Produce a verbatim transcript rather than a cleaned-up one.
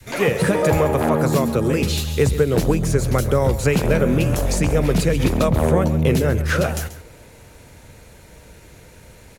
Yeah, cut them motherfuckers off the leash. It's been a week since my dogs ate, let them eat. See, I'ma tell you up front and uncut.